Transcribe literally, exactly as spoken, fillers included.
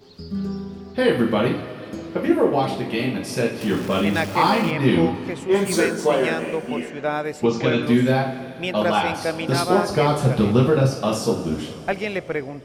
Hey everybody, have you ever watched a game and said to your buddies, I knew insert player was going to do that? Alas, the sports gods have delivered us a solution.